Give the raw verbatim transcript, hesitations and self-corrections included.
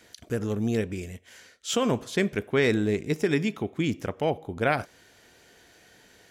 per dormire bene sono sempre quelle, e te le dico qui tra poco. Grazie.